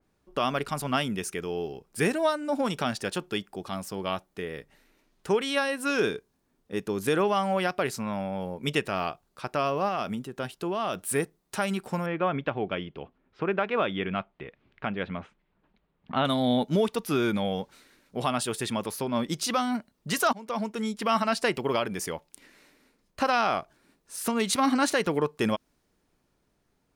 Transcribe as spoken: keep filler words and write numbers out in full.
っとあんまり感想ないんですけど、ゼロワンの方に関してはちょっといっこ感想があって、とりあえず、えっと、ゼロワンをやっぱりその見てた方は見てた人は絶対にこの映画は見た方がいいと、それだけは言えるなって感じがします。あのもう一つのお話をしてしまうと、その一番実は本当は本当に一番話したいところがあるんですよ。ただその一番話したいところっていうのは